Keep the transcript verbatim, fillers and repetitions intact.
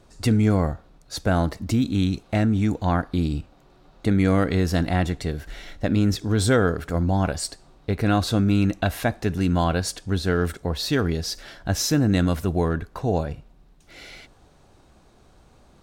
Demure, spelled D E M U R E. Demure is an adjective that means reserved or modest. It can also mean affectedly modest, reserved, or serious, a synonym of the word coy.